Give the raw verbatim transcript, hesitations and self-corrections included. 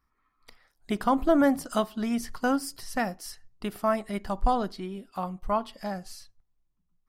The complements of these closed sets define a topology on Proj S.